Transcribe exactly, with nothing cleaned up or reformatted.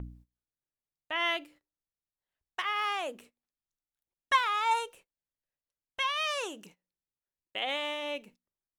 Bag! Bag! Bag! Bag! Bag!